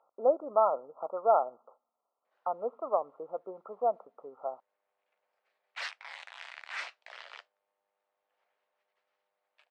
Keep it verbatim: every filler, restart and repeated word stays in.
Lady Myrie had arrived, and Mister Romsey had been presented to her.